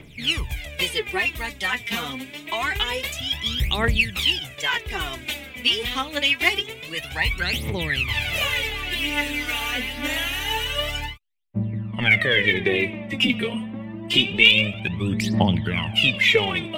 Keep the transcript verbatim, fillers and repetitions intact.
you. Visit right rug dot com, R I T E R U G dot com. Be holiday ready with Right Rug Flooring. Right here, right now. I'm going to encourage you today to keep going. Keep being the boots on the ground. Keep showing